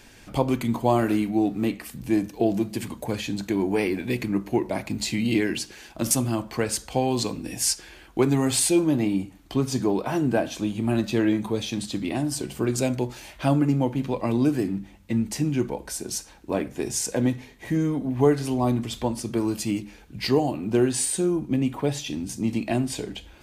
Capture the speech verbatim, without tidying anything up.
Public inquiry will make the, all the difficult questions go away, that they can report back in two years and somehow press pause on this, when there are so many political and actually humanitarian questions to be answered. For example, how many more people are living in tinderboxes like this? I mean, who, where does the line of responsibility drawn? There is so many questions needing answered